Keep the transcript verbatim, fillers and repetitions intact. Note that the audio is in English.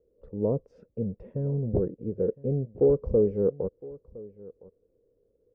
Lots in town were either in foreclosure or